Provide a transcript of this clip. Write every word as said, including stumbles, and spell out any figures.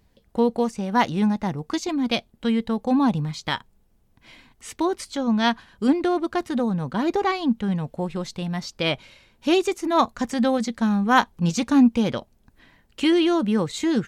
高校生は夕方ろくじまでという投稿もありました。スポーツ庁が運動部活動のガイドラインというのを公表していまして、平日の活動時間はにじかん程度、休養日を週ふ